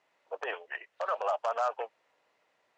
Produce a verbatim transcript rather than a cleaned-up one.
မသိဘူးလေဟုတ်တော့မလားဘာနာကို